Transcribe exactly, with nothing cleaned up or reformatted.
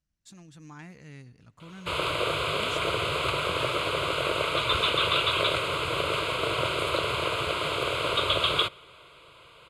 sådan nogen som mig, øh, eller kunderne.